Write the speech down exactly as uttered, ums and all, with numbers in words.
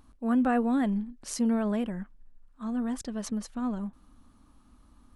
One by one, sooner or later, all the rest of us must follow.